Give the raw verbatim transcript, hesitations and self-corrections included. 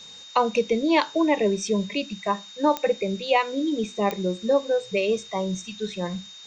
Aunque tenía una revisión crítica, no pretendía minimizar los logros de esta institución.